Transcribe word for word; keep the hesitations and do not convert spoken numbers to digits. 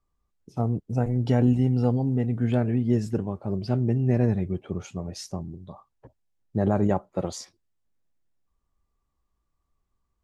Sen, sen geldiğim zaman beni güzel bir gezdir bakalım. Sen beni nerelere götürürsün ama İstanbul'da? Neler yaptırırsın?